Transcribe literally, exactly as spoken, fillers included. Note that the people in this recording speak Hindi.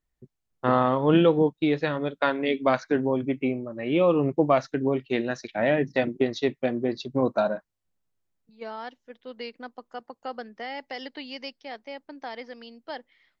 हाँ, उन लोगों की जैसे आमिर खान ने एक बास्केटबॉल की टीम बनाई है और उनको बास्केटबॉल खेलना सिखाया है, चैंपियनशिप चैंपियनशिप में उतारा है। यार फिर तो देखना पक्का पक्का बनता है। पहले तो ये देख के आते हैं अपन तारे जमीन पर,